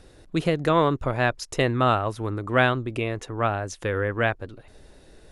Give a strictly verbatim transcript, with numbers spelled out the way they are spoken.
We had gone perhaps ten miles when the ground began to rise very rapidly.